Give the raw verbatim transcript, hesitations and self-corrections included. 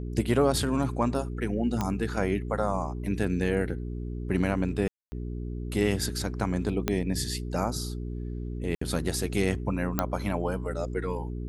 Te quiero hacer unas cuantas preguntas antes, Jair, para entender primeramente qué es exactamente lo que necesitas. Eh, o sea, ya sé que es poner una página web, ¿verdad? Pero